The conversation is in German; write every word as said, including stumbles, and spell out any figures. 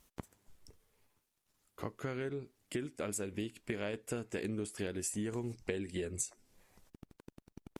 Cockerill gilt als ein Wegbereiter der Industrialisierung Belgiens.